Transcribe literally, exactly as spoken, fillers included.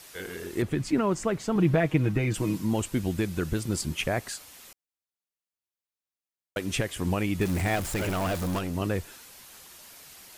if it's, you know, it's like somebody back in the days when most people did their business in checks. Writing checks for money you didn't have, thinking I'll have the money Monday.